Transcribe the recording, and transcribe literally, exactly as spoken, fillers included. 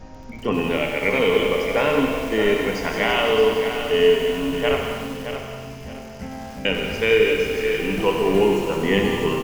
donde la carrera de hoy es bastante rezagado, eh, cara, cara, cara. Mercedes, eh, un Toto Wolff también con